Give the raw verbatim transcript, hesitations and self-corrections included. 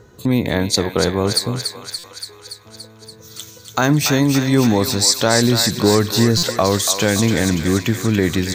me and subscribe also. I am sharing with you most stylish, gorgeous, outstanding and beautiful ladies